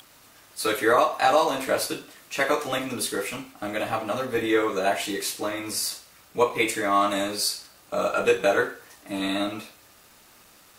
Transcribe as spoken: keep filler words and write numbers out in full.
So if you're all, at all interested, check out the link in the description. I'm going to have another video that actually explains what Patreon is uh, a bit better, and